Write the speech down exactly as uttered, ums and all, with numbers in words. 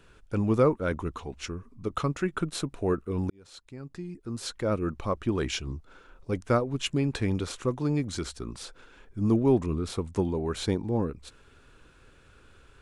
and without agriculture, the country could support only a scanty and scattered population like that which maintained a struggling existence in the wilderness of the lower Saint Lawrence.